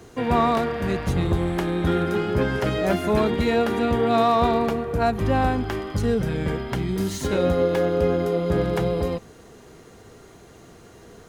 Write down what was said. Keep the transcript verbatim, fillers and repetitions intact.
Want me to, and forgive the wrong I've done to hurt you so.